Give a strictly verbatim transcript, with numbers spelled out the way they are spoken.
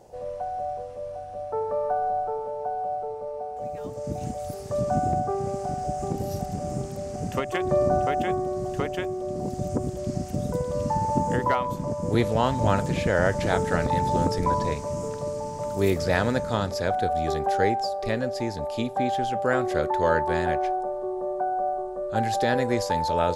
Twitch it, twitch it, twitch it. Here it comes. We've long wanted to share our chapter on influencing the take. We examine the concept of using traits, tendencies, and key features of brown trout to our advantage. Understanding these things allows